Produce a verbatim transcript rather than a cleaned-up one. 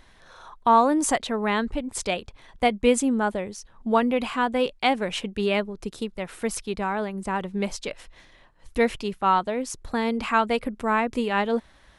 all in such a rampant state that busy mothers wondered how they ever should be able to keep their frisky darlings out of mischief. Thrifty fathers planned how they could bribe the idle